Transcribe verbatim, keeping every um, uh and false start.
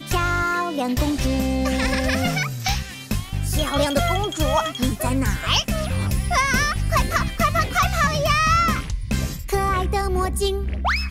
漂亮公主，漂亮的公主，你在哪儿？啊！快跑！快跑！快跑呀！可爱的墨镜。